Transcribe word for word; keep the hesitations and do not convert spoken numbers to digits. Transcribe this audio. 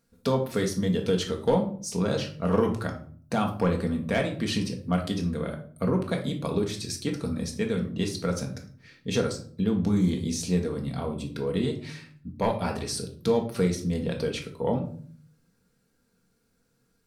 topfacemedia точка ком слэш рубка. Там в поле комментариев пишите «маркетинговая рубка» и получите скидку на исследование десять процентов. Еще раз, любые исследования аудитории по адресу topfacemedia точка ком